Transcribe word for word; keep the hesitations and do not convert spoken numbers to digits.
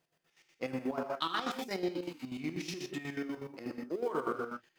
And what I think you should do in order